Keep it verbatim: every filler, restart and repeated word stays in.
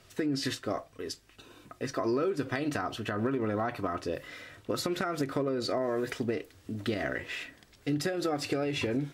things just got, it's, it's got loads of paint apps, which I really, really like about it, but sometimes the colours are a little bit garish. In terms of articulation,